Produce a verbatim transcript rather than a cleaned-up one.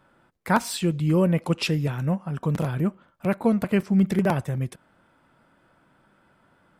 Cassio Dione Coccegliano, al contrario, racconta che fu Mitridate a mettere